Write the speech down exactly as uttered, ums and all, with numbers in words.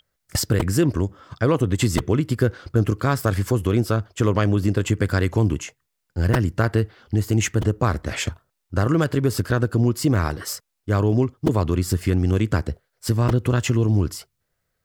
Spre exemplu, ai luat o decizie politică pentru că asta ar fi fost dorința celor mai mulți dintre cei pe care îi conduci. În realitate, nu este nici pe departe așa. Dar lumea trebuie să creadă că mulțimea a ales, iar omul nu va dori să fie în minoritate, se va alătura celor mulți.